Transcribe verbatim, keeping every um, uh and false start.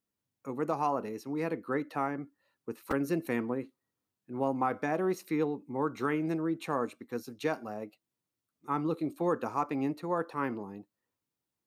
over the holidays, and we had a great time with friends and family. And while my batteries feel more drained than recharged because of jet lag, I'm looking forward to hopping into our timeline